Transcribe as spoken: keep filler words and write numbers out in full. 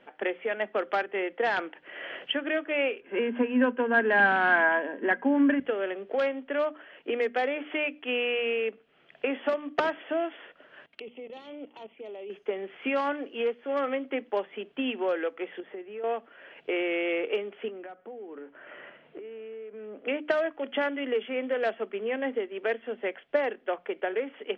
presiones por parte de Trump. Yo creo que he seguido toda la, la cumbre, todo el encuentro, y me parece que son pasos que se dan hacia la distensión y es sumamente positivo lo que sucedió eh, en Singapur. Eh, he estado escuchando y leyendo las opiniones de diversos expertos que tal vez